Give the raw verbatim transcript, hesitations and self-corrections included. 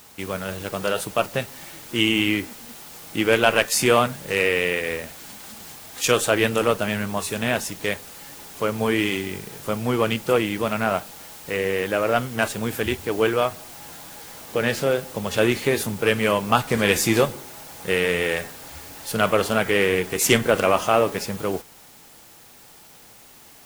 Y bueno, ella contará su parte y, y ver la reacción, eh, yo sabiéndolo también me emocioné, así que fue muy, fue muy bonito y bueno, nada, eh, la verdad me hace muy feliz que vuelva con eso, como ya dije, es un premio más que merecido, eh, es una persona que, que siempre ha trabajado, que siempre busca.